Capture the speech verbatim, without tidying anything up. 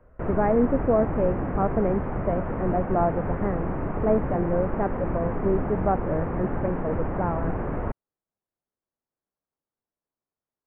Dividing to four cakes half an inch thick and as large as a hand, place them in a receptacle greased with butter and sprinkled with flour.